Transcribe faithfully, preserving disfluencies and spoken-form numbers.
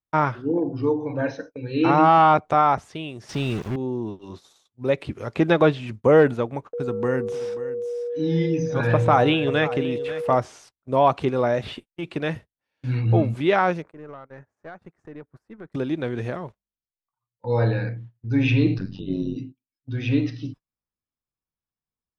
Ah, jogo, o jogo conversa com ele. ah, tá, sim, sim. Os Black, aquele negócio de birds, alguma coisa birds. É Isso, uns é. passarinhos, né? Que ele tipo faz. Nó, aquele lá é chique, né? Ou Uhum. viagem aquele lá, né? Você acha que seria possível aquilo ali na vida real? Olha, do jeito que do jeito que